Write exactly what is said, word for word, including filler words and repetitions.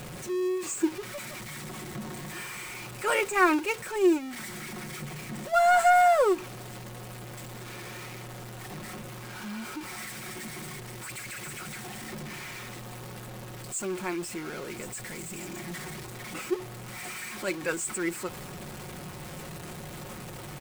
Go to town, get clean. Woohoo! Sometimes he really gets crazy in there. Like does three flip